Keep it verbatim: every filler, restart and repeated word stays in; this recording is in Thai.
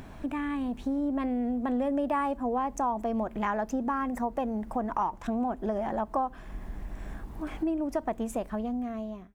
ไม่ได้พี่มันมันเลื่อนไม่ได้เพราะว่าจองไปหมดแล้วแล้วที่บ้านเขาเป็นคนออกทั้งหมดเลยแล้วก็ไม่รู้จะปฏิเสธเขายังไงอ่ะ